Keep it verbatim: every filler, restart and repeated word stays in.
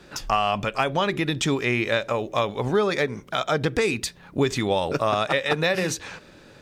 Uh, but I want to get into a, a, a, a really a, a debate with you all, uh, and that is